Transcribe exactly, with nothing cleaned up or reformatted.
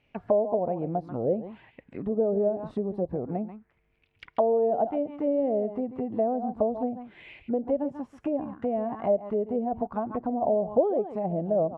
foregår derhjemme og sådan noget, ikke? Du kan jo høre psykoterapeuten, ikke? Og, øh, og det, det, det, det laver jeg som forslag. Men det, der så sker, det er, at øh, det her program, det kommer overhovedet ikke til at handle om,